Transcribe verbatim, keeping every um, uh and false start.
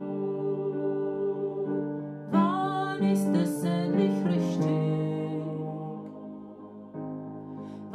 Wann ist es endlich richtig?